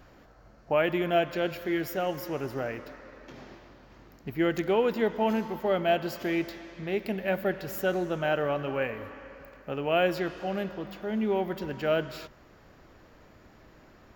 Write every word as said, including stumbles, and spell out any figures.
Why do you not judge for yourselves what is right? If you are to go with your opponent before a magistrate, make an effort to settle the matter on the way. Otherwise, your opponent will turn you over to the judge,